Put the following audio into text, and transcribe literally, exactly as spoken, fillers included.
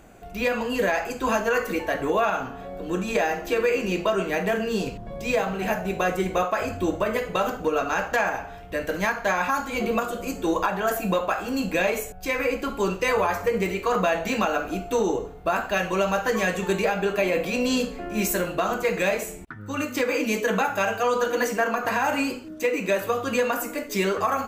Dia mengira itu hanyalah cerita doang. Kemudian cewek ini baru nyadar nih. Dia melihat di bajai bapak itu banyak banget bola mata. Dan ternyata hantu yang dimaksud itu adalah si bapak ini guys. Cewek itu pun tewas dan jadi korban di malam itu. Bahkan bola matanya juga diambil kayak gini. Ih, serem banget ya guys. Kulit cewek ini terbakar kalau terkena sinar matahari. Jadi guys, waktu dia masih kecil, orang